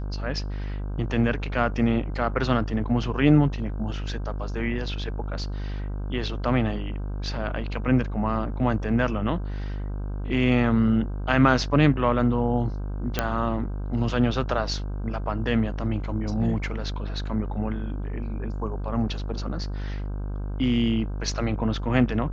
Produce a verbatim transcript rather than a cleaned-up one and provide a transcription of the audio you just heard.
¿sabes? Y entender que cada, tiene, cada persona tiene como su ritmo, tiene como sus etapas de vida, sus épocas, y eso también hay, o sea, hay que aprender cómo a, cómo a entenderlo, ¿no? Eh, además, por ejemplo, hablando ya unos años atrás, la pandemia también cambió Sí, mucho las cosas, cambió como el, el- el juego para muchas personas. Y pues también conozco gente, ¿no?